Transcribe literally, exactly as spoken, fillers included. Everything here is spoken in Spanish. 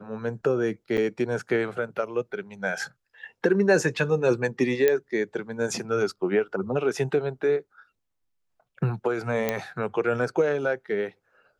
al momento de que tienes que enfrentarlo, terminas, terminas echando unas mentirillas que terminan siendo descubiertas, ¿no? Recientemente, pues me, me ocurrió en la escuela que